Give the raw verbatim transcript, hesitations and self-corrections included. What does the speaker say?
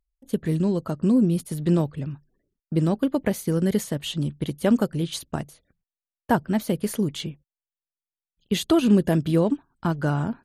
и прильнула к окну вместе с биноклем. Бинокль попросила на ресепшене, перед тем, как лечь спать. Так, на всякий случай. «И что же мы там пьем? Ага,